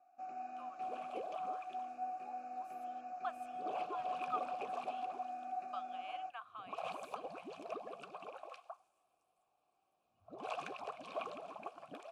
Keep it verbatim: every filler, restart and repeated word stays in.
توڑنے کے بعد اسی پسینے والے کمرے میں بغیر نہائے سو گئے۔